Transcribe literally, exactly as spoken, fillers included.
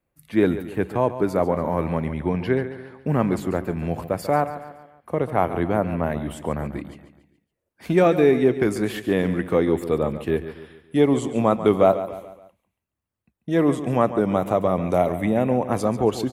جلد کتاب به زبان آلمانی می گنجه، اونم به صورت مختصر، کار تقریباً مایوس کننده ای. یاد یه پزشک امریکایی افتادم که یه روز اومد به و... یه روز اومد به مطبم در وین و ازم پرسید